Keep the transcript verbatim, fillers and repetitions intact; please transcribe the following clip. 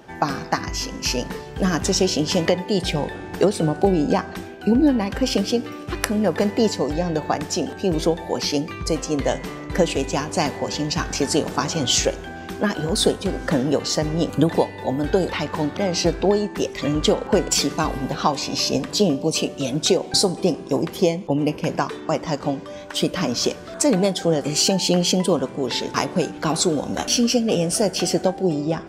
八大行星。那这些行星跟地球有什么不一样？有没有哪颗行星它可能有跟地球一样的环境？譬如说火星，最近的科学家在火星上其实有发现水。那有水就可能有生命。如果我们对太空认识多一点，可能就会启发我们的好奇心，进一步去研究。说不定有一天我们也可以到外太空去探险。这里面除了星星星座的故事，还会告诉我们星星的颜色其实都不一样。